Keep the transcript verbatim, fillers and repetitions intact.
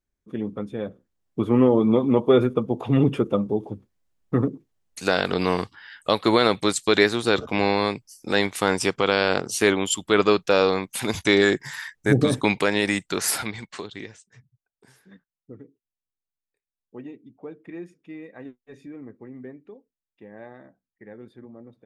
que la infancia, pues uno no, no puede hacer tampoco mucho tampoco. Claro, no. Aunque bueno, pues podrías usar como la infancia para ser un superdotado en frente de, de tus compañeritos, también podrías. Oye, ¿y cuál crees que haya sido el mejor invento que ha creado el ser humano hasta